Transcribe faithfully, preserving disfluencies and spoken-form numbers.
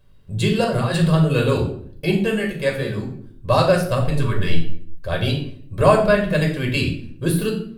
జిల్లా రాజధానులలో ఇంటర్నెట్ కెఫేలు బాగా స్థాపించబడ్డాయి, కానీ బ్రాడ్బ్యాండ్ కనెక్టివిటీ విస్తృత్